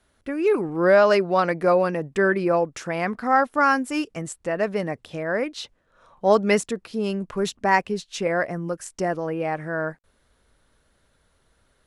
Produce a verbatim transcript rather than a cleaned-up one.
Do you really want to go in a dirty old tram car, Phronsie, instead of in a carriage? Old Mister King pushed back his chair and looked steadily at her.